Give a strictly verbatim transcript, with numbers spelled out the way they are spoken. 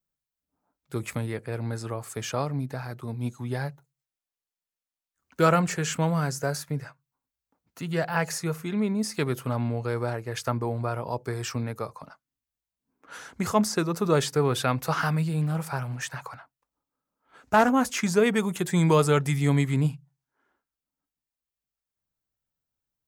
دکمه قرمز را فشار می دهد و می گوید دارم چشمامو از دست میدم. دیگه عکس یا فیلمی نیست که بتونم موقع برگشتم به اون ور آب بهشون نگاه کنم. میخوام صداتو داشته باشم تا همه اینا رو فراموش نکنم. برام از چیزایی بگو که تو این بازار دیدی و میبینی.